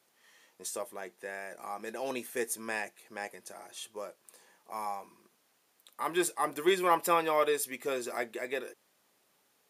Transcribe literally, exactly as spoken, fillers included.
and stuff like that. Um, it only fits Mac Macintosh, but um, I'm just I'm the reason why I'm telling y'all this because I I get a,